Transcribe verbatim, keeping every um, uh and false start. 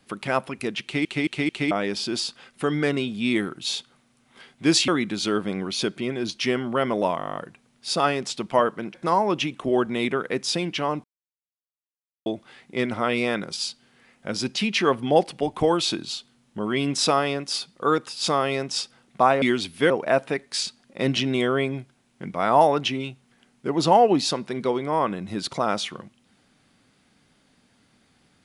for Catholic Education Diocese for many years. This very deserving recipient is Jim Remillard, Science Department Technology Coordinator at Saint John in Hyannis. As a teacher of multiple courses, marine science, earth science, bioethics, engineering, and biology, there was always something going on in his classroom.